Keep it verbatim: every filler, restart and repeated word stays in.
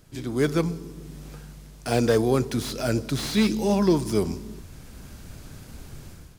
with them, and I want to and to see all of them